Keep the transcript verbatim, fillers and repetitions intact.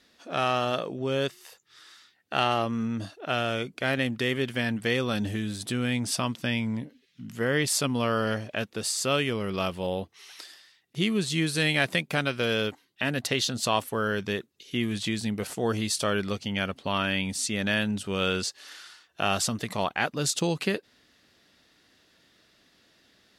uh, with um, a guy named David Van Valen, who's doing something very similar at the cellular level. He was using, I think, kind of the annotation software that he was using before he started looking at applying C N Ns was uh, something called Atlas Toolkit.